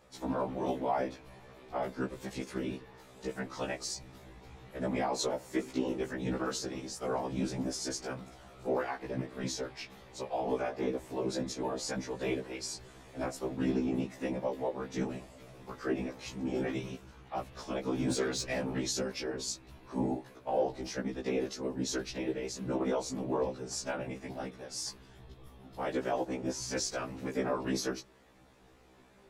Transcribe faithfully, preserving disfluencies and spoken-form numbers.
It's from our worldwide uh, group of fifty-three different clinics. And then we also have fifteen different universities that are all using this system for academic research. So all of that data flows into our central database. And that's the really unique thing about what we're doing. We're creating a community of clinical users and researchers who all contribute the data to a research database, and nobody else in the world has done anything like this. By developing this system within our research